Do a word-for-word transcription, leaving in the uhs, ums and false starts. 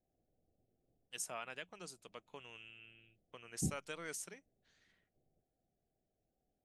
Estaban allá cuando se topa con un, con un extraterrestre